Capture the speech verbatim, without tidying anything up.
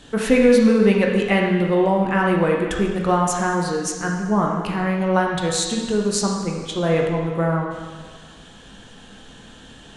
There are figures moving at the end of a long alleyway between the glass houses, and one, carrying a lantern, stooped over something which lay upon the ground.